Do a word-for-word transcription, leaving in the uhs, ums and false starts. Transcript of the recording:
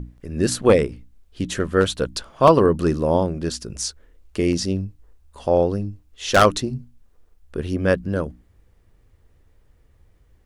In this way, he traversed a tolerably long distance, gazing, calling, shouting, but he met no